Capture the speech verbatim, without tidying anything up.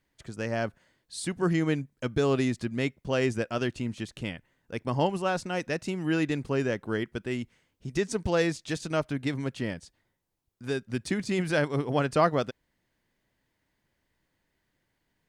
because they have superhuman abilities to make plays that other teams just can't. Like Mahomes last night, that team really didn't play that great, but they he did some plays just enough to give him a chance. The the two teams I want to talk about,